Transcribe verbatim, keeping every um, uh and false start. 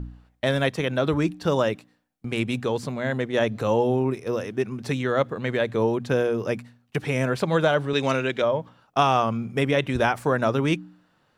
and then I take another week to like maybe go somewhere. Maybe I go like, to Europe, or maybe I go to like Japan or somewhere that I really wanted to go. Um, maybe I do that for another week.